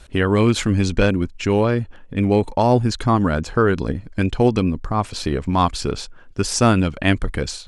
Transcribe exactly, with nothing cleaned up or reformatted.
He arose from his bed with joy, and woke all his comrades hurriedly, and told them the prophecy of Mopsus, the son of Ampycus.